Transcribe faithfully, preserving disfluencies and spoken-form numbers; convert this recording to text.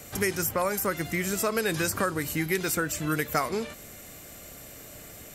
Activate Dispelling so I can Fusion Summon and discard with Hugin to search Runic Fountain.